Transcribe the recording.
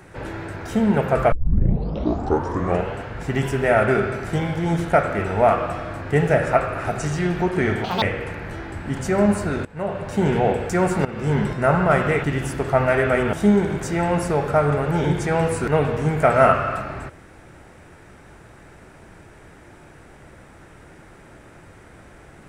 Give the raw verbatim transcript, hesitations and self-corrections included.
金の価格の比率である金銀比価っていうのは現在はちじゅうごということで、いちオンスの金をいちオンスの銀何枚で比率と考えればいいのか。金いちオンスを買うのにいちオンスの銀貨が